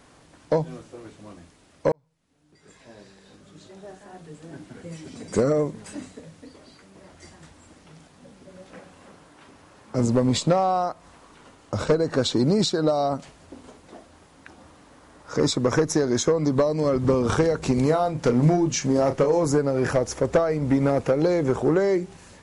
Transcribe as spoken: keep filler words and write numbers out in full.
או. או. טוב. אז במשנה, החלק השני שלה, אחרי שבחצי הראשון דיברנו על דרכי הקניין, תלמוד, שמיעת האוזן, עריכת שפתיים, בינת הלב וכו',